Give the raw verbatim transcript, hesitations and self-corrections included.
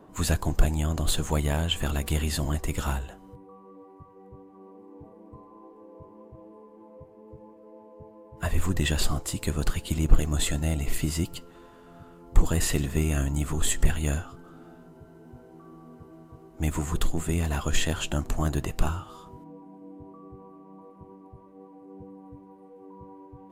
vous accompagnant dans ce voyage vers la guérison intégrale. Avez-vous déjà senti que votre équilibre émotionnel et physique pourrait s'élever à un niveau supérieur, mais vous vous trouvez à la recherche d'un point de départ?